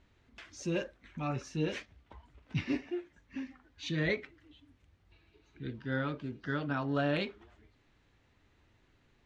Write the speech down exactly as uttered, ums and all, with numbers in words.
Sit, Molly, sit. Shake. Good girl, good girl. Now lay.